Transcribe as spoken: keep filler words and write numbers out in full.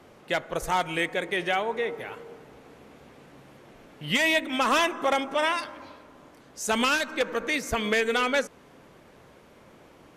क्या प्रसाद लेकर के जाओगे क्या? ये एक महान परंपरा समाज के प्रति संवेदना में